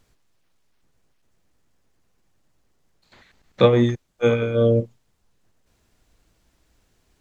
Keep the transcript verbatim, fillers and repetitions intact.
طيب. آه،